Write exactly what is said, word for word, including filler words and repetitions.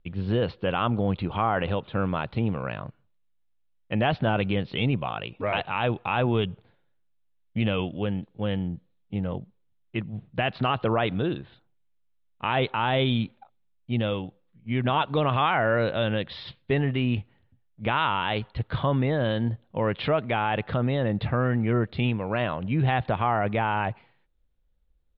exist that I'm going to hire to help turn my team around. And that's not against anybody. Right. I, I, I would, you know, when, when, you know, it, that's not the right move. I, I, you know, you're not going to hire an Xfinity guy to come in or a truck guy to come in and turn your team around. You have to hire a guy